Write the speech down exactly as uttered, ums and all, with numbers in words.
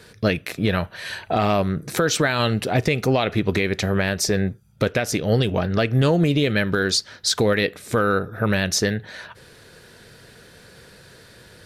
Like, you know, um, first round, I think a lot of people gave it to Hermanson, but that's the only one. Like, no media members scored it for Hermanson.